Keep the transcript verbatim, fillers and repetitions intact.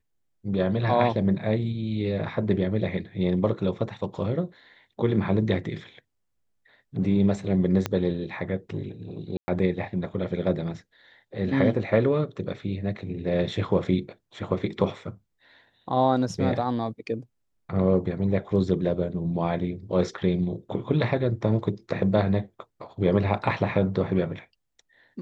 بيعملها احلى اه. من اي حد بيعملها هنا. يعني برك لو فتح في القاهره كل المحلات دي هتقفل. دي مثلا بالنسبه للحاجات العاديه اللي احنا بناكلها في الغداء مثلا. الحاجات امم. الحلوه بتبقى فيه هناك الشيخ وفيق. شيخ وفيق تحفه. اه، انا سمعت بي- عنه قبل كده. هو بيعمل لك رز بلبن وام علي وايس كريم وكل كل حاجه انت ممكن تحبها هناك. هو بيعملها احلى حد واحد بيعملها.